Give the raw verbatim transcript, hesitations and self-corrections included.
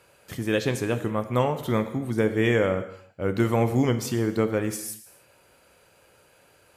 maîtriser la chaîne, c'est-à-dire que maintenant, tout d'un coup, vous avez euh, devant vous, même s'ils doivent aller